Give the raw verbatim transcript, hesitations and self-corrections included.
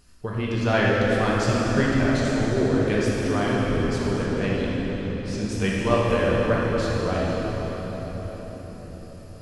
where he desired to find some pretext for war against the Dryopians for their pain, since they dwelt there reckless of right.